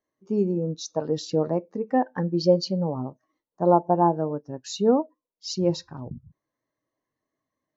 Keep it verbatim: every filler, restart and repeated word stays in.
Retiri instal·lació elèctrica amb vigència anual de la parada o atracció, si escau.